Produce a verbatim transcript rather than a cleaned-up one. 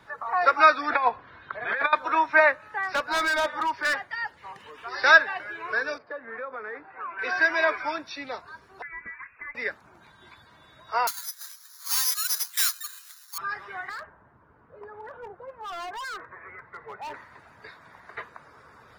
सपना दूर आओ, मेरा प्रूफ है, सपना मेरा प्रूफ है सर। मैंने उसका वीडियो बनाई, इससे मेरा फोन छीना दिया। हाँ इन लोगों ने हमको मारा।